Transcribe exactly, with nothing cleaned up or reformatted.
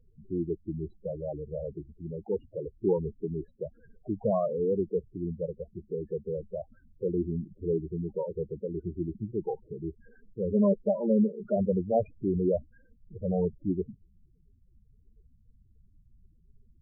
syytettymistä vaalirahoituksesta ei koskaan ole tuomittumista. Kukaan ei erikoistilintarkastus eikä tuota poliisin selvityksen mukaan osoiteta poliisin syyllistysrikoksia. Ja sanoin, että olen kantanut vastuun ja sanoin, että kiitos